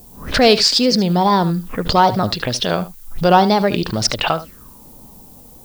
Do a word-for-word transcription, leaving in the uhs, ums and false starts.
"Pray excuse me, madame," replied Monte Cristo, "but I never eat muscatelle."